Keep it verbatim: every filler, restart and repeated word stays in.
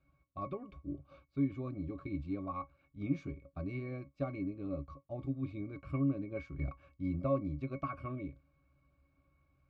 啊，都是土，所以说你就可以直接挖引水，把那些家里那个凹凸不平的坑的那个水啊，引到你这个大坑里。